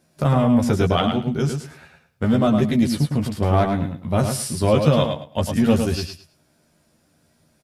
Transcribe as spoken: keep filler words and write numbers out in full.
haben, was ja sehr beeindruckend ist. Wenn wir mal einen Blick in die Zukunft wagen, was sollte aus Ihrer Sicht